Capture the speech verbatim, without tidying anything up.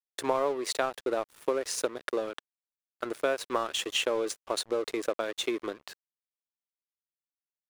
Tomorrow we start with our fullest summit load, and the first march should show us the possibilities of our achievement.